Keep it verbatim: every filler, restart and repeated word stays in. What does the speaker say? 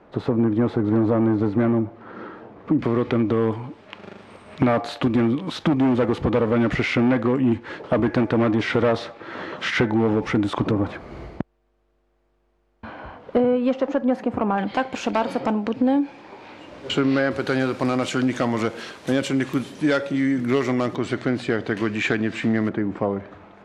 Stosowny wniosek związany ze zmianą i powrotem do nad studium, studium zagospodarowania przestrzennego i aby ten temat jeszcze raz szczegółowo przedyskutować. Jeszcze przed wnioskiem formalnym, tak? Proszę bardzo, pan Budny. Miałem pytanie do pana naczelnika może. Panie naczelniku, jaki grożą nam konsekwencjach tego dzisiaj nie przyjmiemy tej uchwały?